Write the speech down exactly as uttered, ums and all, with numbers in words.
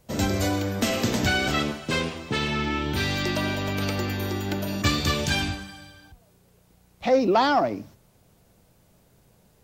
Hey, Larry.